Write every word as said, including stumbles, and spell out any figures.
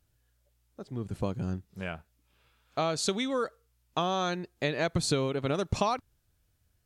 Let's move the fuck on. Yeah. Uh, so we were on an episode of another pod.